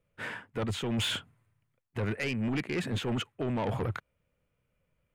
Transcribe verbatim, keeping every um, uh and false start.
dat het soms, dat het één moeilijk is en soms onmogelijk.